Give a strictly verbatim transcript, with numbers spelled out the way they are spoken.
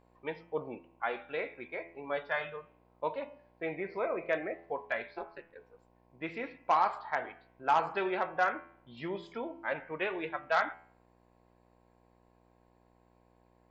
means wouldn't. I play cricket in my childhood. Okay. So in this way we can make four types of sentences. This is past habit. Last day we have done used to, and today we have done